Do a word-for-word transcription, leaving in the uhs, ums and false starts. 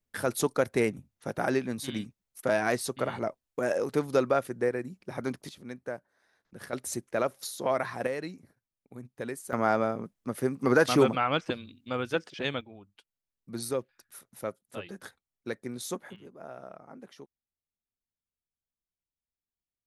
دخلت سكر تاني فتعلي امم. الانسولين، فعايز سكر امم. احلى، و- وتفضل بقى في الدايره دي لحد ما تكتشف ان انت دخلت ستة آلاف سعر حراري، وانت لسه ما ما, ما فهمت، ما ما بداتش ب... ما يومك. عملت ما بذلتش اي مجهود. بالظبط. ف... ف- طيب. فبتدخل، لكن الصبح مم. بيبقى عندك شغل.